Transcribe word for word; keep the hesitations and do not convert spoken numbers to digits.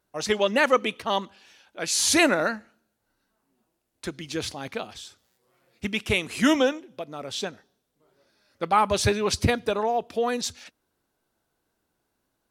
Or he will never become a sinner to be just like us. He became human, but not a sinner. The Bible says he was tempted at all points